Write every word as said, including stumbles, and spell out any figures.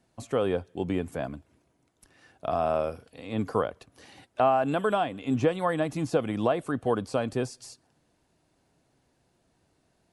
Australia will be in famine. Uh, incorrect. Uh, number nine, in January nineteen seventy, Life reported scientists